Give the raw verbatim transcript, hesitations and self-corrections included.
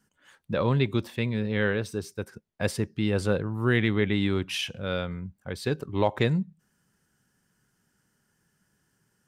The only good thing here is this, that S A P has a really, really huge, um, how is it, lock-in.